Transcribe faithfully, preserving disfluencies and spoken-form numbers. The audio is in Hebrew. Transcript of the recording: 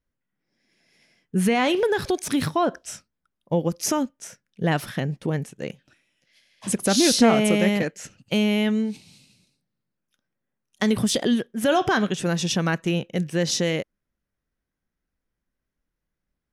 והאם אנחנו צריכות או רוצות להבחן Wednesday? זה קצת מיותר, צודקת. אני חושב, זה לא פעם ראשונה ששמעתי את זה ש...